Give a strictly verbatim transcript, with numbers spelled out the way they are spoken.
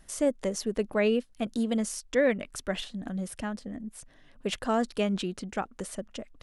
said this with a grave and even a stern expression on his countenance, which caused Genji to drop the subject.